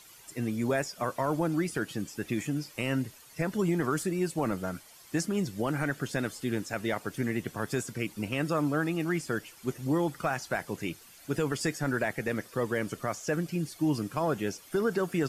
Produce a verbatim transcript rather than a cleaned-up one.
in the U S are R one research institutions, and Temple University is one of them. This means one hundred percent of students have the opportunity to participate in hands-on learning and research with world-class faculty. With over six hundred academic programs across seventeen schools and colleges, Philadelphia's